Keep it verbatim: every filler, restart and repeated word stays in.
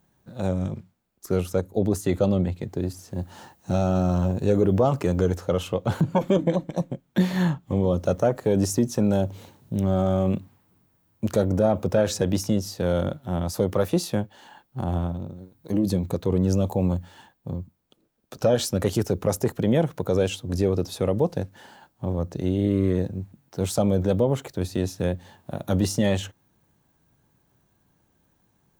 скажем так, области экономики. То есть я говорю банки, он говорит хорошо. Вот. А так действительно, когда пытаешься объяснить свою профессию людям, которые не знакомы, пытаешься на каких-то простых примерах показать, что где вот это все работает. Вот. И то же самое для бабушки. То есть если объясняешь,